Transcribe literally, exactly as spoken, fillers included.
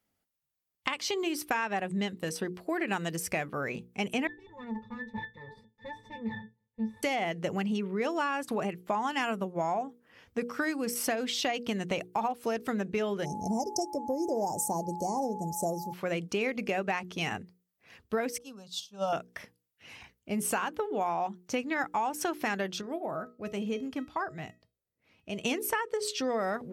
Action News five out of Memphis reported on the discovery and interviewed one of the contractors, Chris Singer, who said that when he realized what had fallen out of the wall, the crew was so shaken that they all fled from the building and had to take a breather outside to gather themselves before they dared to go back in. Broski was shook. Inside the wall, Tigner also found a drawer with a hidden compartment. And inside this drawer